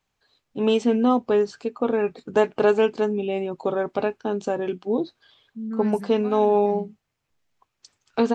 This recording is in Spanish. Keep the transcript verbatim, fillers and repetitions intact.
Y me dicen, no, pues que correr detrás del Transmilenio, correr para alcanzar el bus, No como es que no, deporte. o